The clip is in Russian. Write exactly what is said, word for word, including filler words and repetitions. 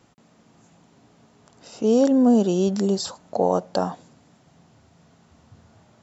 фильмы ридли скотта